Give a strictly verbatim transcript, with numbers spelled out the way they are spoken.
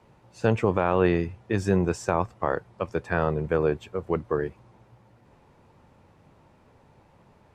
Central Valley is in the south part of the town and village of Woodbury.